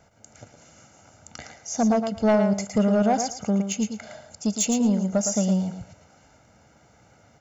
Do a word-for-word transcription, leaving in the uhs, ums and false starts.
Собаки плавают в первый раз проучить в течении в бассейне.